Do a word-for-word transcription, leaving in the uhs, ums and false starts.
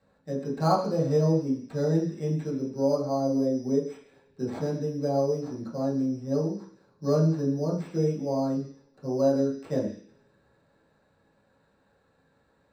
At the top of the hill he turned into the broad highway which, descending valleys and climbing hills, runs in one straight line to Letterkenny.